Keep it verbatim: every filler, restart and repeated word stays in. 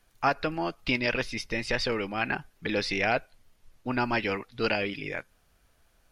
Atomo tiene resistencia sobrehumana, velocidad, una mayor durabilidad.